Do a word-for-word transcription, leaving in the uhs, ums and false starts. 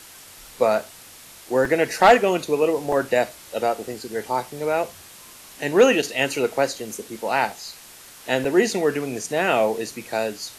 but we're going to try to go into a little bit more depth about the things that we're talking about, and really just answer the questions that people ask. And the reason we're doing this now is because